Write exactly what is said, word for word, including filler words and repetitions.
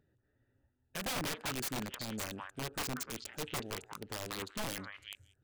Every note that you see in the timeline represents a type of work that the browser is doing.